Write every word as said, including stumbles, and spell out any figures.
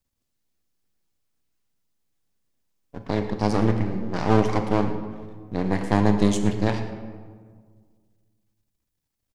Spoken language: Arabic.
طيب كنت عايز أقول لك إن أول خطوة لإنك فعلا تعيش مرتاح